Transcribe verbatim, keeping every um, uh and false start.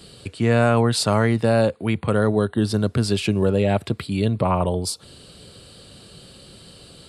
Like, yeah, we're sorry that we put our workers in a position where they have to pee in bottles.